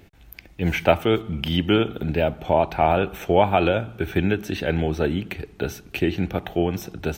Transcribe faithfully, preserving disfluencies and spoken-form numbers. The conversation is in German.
Im Staffelgiebel der Portalvorhalle befindet sich ein Mosaik des Kirchenpatrons des